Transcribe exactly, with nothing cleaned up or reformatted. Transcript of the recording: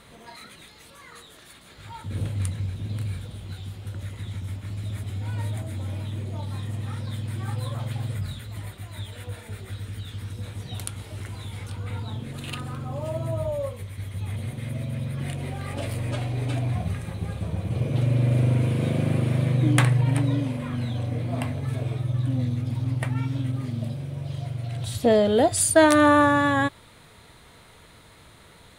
Selesai.